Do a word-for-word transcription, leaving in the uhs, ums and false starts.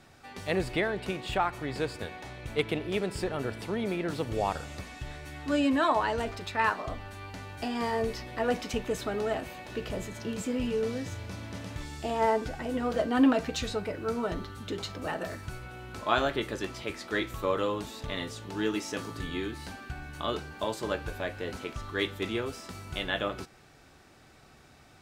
and is guaranteed shock resistant. It can even sit under three meters of water. Well, you know, I like to travel, and I like to take this one with because it's easy to use, and I know that none of my pictures will get ruined due to the weather. Well, I like it because it takes great photos and it's really simple to use. I also like the fact that it takes great videos, and I don't